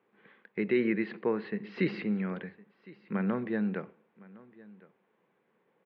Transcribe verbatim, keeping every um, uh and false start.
Ed egli rispose: Sì, Signore, ma non vi andò.